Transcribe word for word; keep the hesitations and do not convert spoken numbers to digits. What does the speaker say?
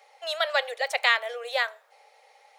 นี่มันวันหยุดราชการนะรู้หรือยัง